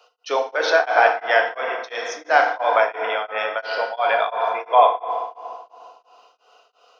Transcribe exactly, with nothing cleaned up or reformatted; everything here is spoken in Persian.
جنبش اقلیت‌های جنسی در خاورمیانه و شمال آفریقا